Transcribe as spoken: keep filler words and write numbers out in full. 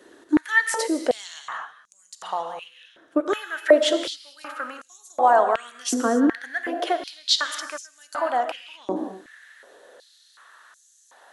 That's too bad, mourns Polly, for I am afraid she'll keep away from me all the while we're on this island, and then I can't get a chance to give her my kodak at all.